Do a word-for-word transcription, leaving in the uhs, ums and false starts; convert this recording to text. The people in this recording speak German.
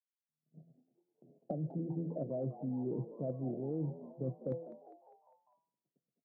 Anschließend erreicht die Savoureux das Becken.